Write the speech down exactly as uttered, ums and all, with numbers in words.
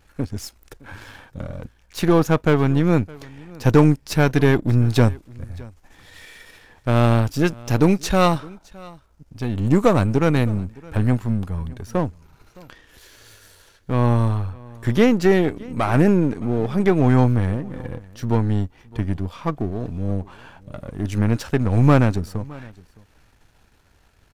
좋습니다. 어, 칠오사팔 번님은 자동차들의 운전. 네. 아, 진짜 자동차, 진짜 인류가 만들어낸 발명품 가운데서, 어, 그게 이제 많은 뭐 환경 오염의 주범이 되기도 하고, 뭐, 어, 요즘에는 차들이 너무 많아져서